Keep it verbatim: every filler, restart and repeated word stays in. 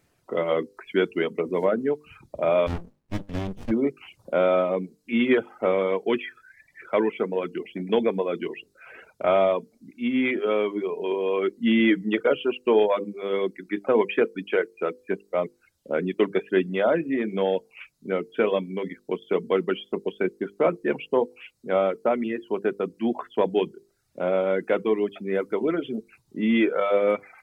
к, к свету и образованию. И очень хорошая молодежь, и много молодежи. И, и мне кажется, что Кыргызстан вообще отличается от всех стран не только Средней Азии, но в целом многих большинства постсоветских стран тем, что там есть вот этот дух свободы, который очень ярко выражен. И